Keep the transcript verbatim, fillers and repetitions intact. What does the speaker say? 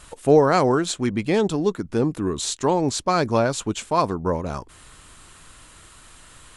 four hours, we began to look at them through a strong spyglass which Father brought out.